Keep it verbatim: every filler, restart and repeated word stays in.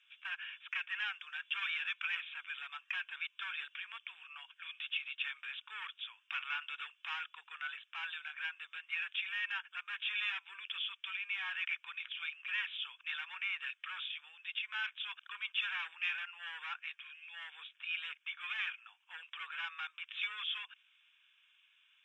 sta scatenando una gioia repressa per la mancata vittoria al primo turno l'undici dicembre scorso. Parlando da un palco con alle spalle una grande bandiera cilena, la Bachelet ha voluto sottolineare che con il suo ingresso nella moneda il prossimo undici marzo comincerà un'era nuova ed un nuovo stile di governo. Ho un programma ambizioso